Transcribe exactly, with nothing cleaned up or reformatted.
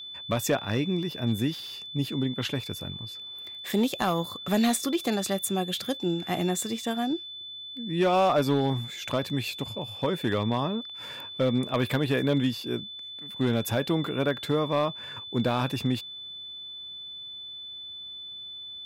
Was ja eigentlich an sich nicht unbedingt was Schlechtes sein muss. Finde ich auch. Wann hast du dich denn das letzte Mal gestritten? Erinnerst du dich daran? Ja, also ich streite mich doch auch häufiger mal. Ähm, aber ich kann mich erinnern, wie ich äh, früher in der Zeitung Redakteur war und da hatte ich mich